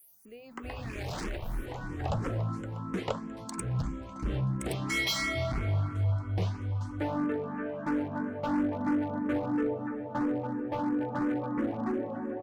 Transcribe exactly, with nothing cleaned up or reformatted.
Leave me alone.